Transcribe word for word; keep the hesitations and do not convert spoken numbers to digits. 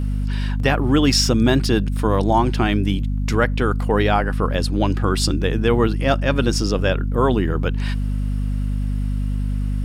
That really cemented for a long time the director choreographer as one person. There was evidences of that earlier, but